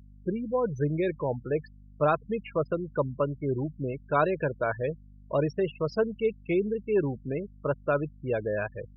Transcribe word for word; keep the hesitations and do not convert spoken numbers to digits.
प्रीबोट-ज़िंगर complex प्राथमिक श्वसन कंपन के रूप में कार्य करता है और इसे श्वसन के केंद्र के रूप में प्रस्तावित किया गया है।